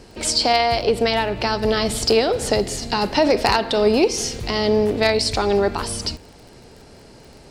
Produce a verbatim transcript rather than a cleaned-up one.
This chair is made out of galvanised steel, so it's uh, perfect for outdoor use and very strong and robust.